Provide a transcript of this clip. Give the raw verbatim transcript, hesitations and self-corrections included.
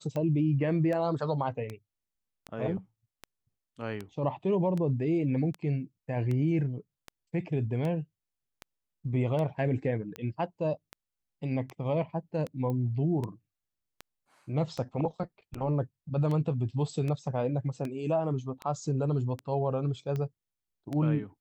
سلبي جنبي انا مش عايز اقعد معاه تاني. ايوه. فاهم؟ ايوه. شرحت له برضه قد ايه ان ممكن تغيير فكر الدماغ بيغير الحياه بالكامل، ان حتى انك تغير حتى منظور نفسك في مخك، اللي هو انك بدل ما انت بتبص لنفسك على انك مثلا ايه، لا انا مش بتحسن، لا انا مش بتطور، انا مش كذا، تقول ايوه.